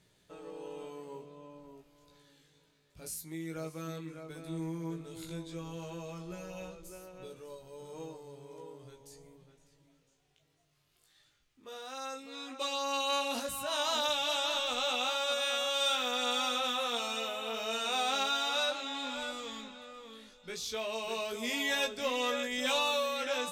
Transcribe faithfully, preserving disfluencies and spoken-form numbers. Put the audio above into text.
پس می روم بدون خجالت به راحتی، من با حسن به شاهی دنیا